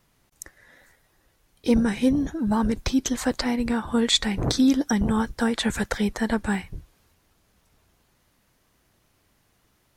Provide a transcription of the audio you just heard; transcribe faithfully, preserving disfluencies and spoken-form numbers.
Immerhin war mit Titelverteidiger Holstein Kiel ein norddeutscher Vertreter dabei.